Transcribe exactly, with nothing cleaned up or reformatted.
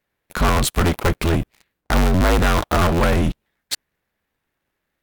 cars pretty quickly, and we made our, our way